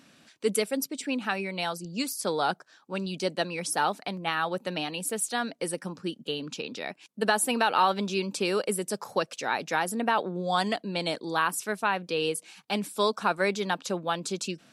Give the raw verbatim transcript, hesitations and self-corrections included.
The difference between how your nails used to look when you did them yourself and now with the Mani system is a complete game changer. The best thing about Olive and June too is it's a quick dry. Dries in about one minute, lasts for five days, and full coverage in up to one to two